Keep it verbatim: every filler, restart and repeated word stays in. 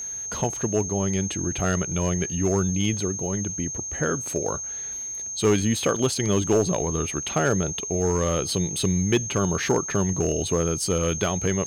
comfortable going into retirement knowing that your needs are going to be prepared for. So as you start listing those goals out, whether it's retirement or uh, some some midterm or short-term goals, whether it's a down payment